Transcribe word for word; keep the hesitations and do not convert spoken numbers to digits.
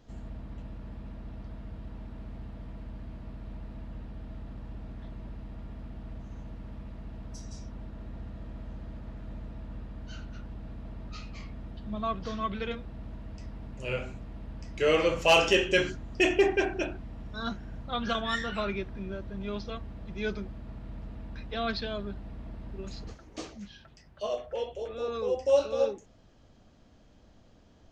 Aman abi donabilirim. Evet. Gördüm, fark ettim. Heh, tam zamanında fark ettim zaten. Yoksa gidiyordum. Yavaş abi. Burası. Hop hop hop hop hop hop.